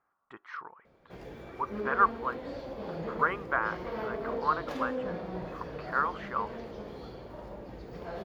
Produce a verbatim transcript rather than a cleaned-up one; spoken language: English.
Detroit. What better place to bring back an iconic legend from Carroll Shelby